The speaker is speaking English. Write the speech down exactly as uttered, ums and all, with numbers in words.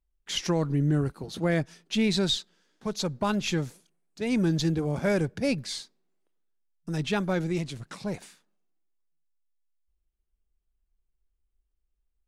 extraordinary miracles where Jesus puts a bunch of demons into a herd of pigs and they jump over the edge of a cliff.